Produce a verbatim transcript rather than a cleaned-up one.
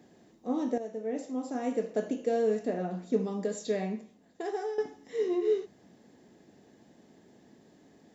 Oh, the the very small size, the petite girl with the humongous strength.